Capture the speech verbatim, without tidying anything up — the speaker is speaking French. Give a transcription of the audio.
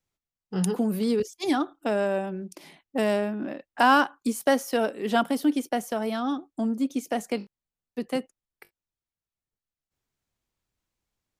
Mmh mh. Qu'on vit aussi, hein, hem, heu, «Ah, il se passe, heu j'ai l'impression qu'il se passe rien, on me dit qu'il se passe quelque peut-être»